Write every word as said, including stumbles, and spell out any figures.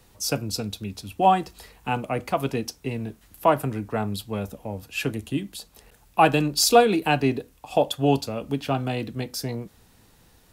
seven centimeters wide, and I covered it in five hundred grams worth of sugar cubes. I then slowly added hot water, which I made mixing